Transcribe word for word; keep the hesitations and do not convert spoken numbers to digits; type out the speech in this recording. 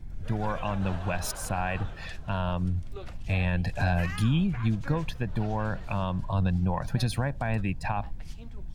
door on the west side, um, and uh, Guy, you go to the door um, on the north, which is right by the top